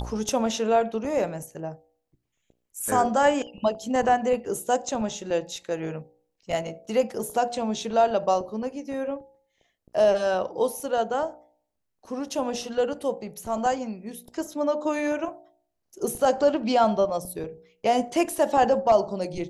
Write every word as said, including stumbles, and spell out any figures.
kuru çamaşırlar duruyor ya mesela. Evet. Sandalye makineden direkt ıslak çamaşırları çıkarıyorum. Yani direkt ıslak çamaşırlarla balkona gidiyorum. Ee, o sırada kuru çamaşırları toplayıp sandalyenin üst kısmına koyuyorum. Islakları bir yandan asıyorum. Yani tek seferde balkona gir